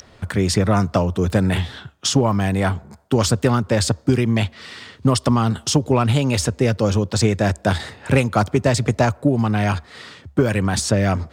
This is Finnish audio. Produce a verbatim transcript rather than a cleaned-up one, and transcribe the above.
kriisi rantautui tänne Suomeen ja tuossa tilanteessa pyrimme nostamaan sukulan hengessä tietoisuutta siitä, että renkaat pitäisi pitää kuumana ja pyörimässä ja